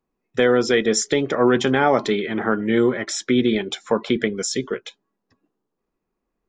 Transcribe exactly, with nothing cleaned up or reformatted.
There is a distinct originality in her new expedient for keeping the secret.